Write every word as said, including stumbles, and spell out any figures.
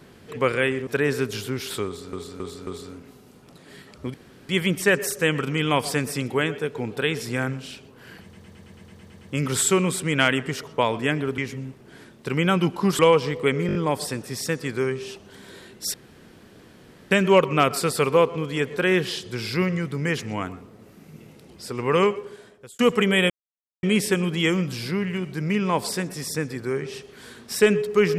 Barreiro, Teresa de Jesus Sousa. No dia vinte e sete de setembro de mil novecentos e cinquenta, com treze anos, ingressou no Seminário Episcopal de Angra do Heroísmo, terminando o curso teológico em mil novecentos e sessenta e dois, sendo ordenado sacerdote no dia três de junho do mesmo ano. Celebrou a sua primeira missa no dia um de julho de mil novecentos e sessenta e dois, sendo depois